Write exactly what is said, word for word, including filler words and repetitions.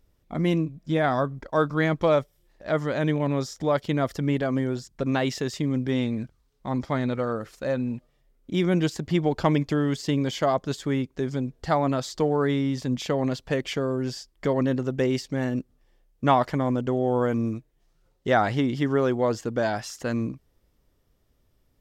I mean, yeah, our our grandpa, ever anyone was lucky enough to meet him, he was the nicest human being on planet Earth. And even just the people coming through, seeing the shop this week, they've been telling us stories and showing us pictures, going into the basement, knocking on the door, and yeah, he, he really was the best. And